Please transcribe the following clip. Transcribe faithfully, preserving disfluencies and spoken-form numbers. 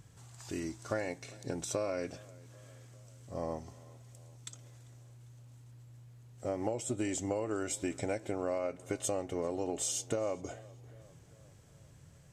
the crank inside. Um, on most of these motors, the connecting rod fits onto a little stub